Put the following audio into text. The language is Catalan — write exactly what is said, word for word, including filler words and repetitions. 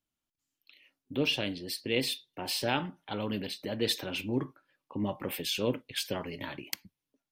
Dos anys després passà a la Universitat d'Estrasburg com a professor extraordinari.